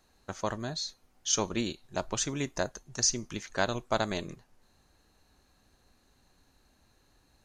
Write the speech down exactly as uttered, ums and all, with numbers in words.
Reformes s'obrí la possibilitat de simplificar el parament.